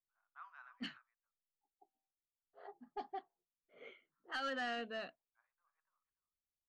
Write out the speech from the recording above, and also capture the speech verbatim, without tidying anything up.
Tahu nggak lagu itu? Tahu tahu tahu. Nah, itu itu itu